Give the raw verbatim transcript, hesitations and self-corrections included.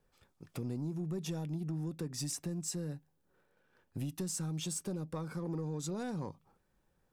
To není vůbec žádný důvod existence. Víte sám, že jste napáchal mnoho zlého.